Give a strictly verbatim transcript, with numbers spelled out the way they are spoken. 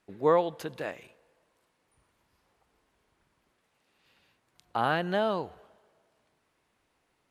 The world today. I know